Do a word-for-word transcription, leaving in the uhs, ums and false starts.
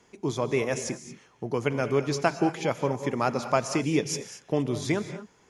Os O D S. O governador destacou que já foram firmadas parcerias com duzentos